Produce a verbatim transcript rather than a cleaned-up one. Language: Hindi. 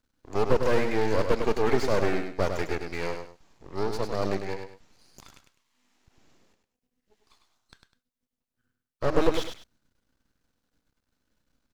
वो बताएंगे, अपन को थोड़ी सारी बातें करनी है, वो संभालेंगे। हाँ मतलब